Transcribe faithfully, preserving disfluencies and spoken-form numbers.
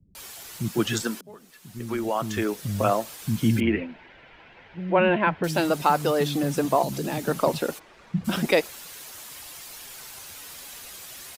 which is important if we want to, well, keep eating. One and a half percent of the population is involved in agriculture. Okay.